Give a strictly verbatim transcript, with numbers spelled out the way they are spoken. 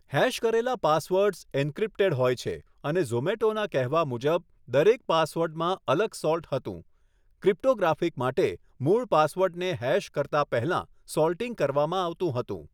Hash કરેલા passwords encrypted હોય છે અને ઝોમેટોના કહેવા મુજબ, દરેક પાસવર્ડમાં અલગ સોલ્ટ હતું. ક્રિપ્ટોગ્રાફિક માટે, મૂળ પાસવર્ડને હેશ કરતા પહેલાં સોલ્ટિંગ કરવામાં આવતું હતું.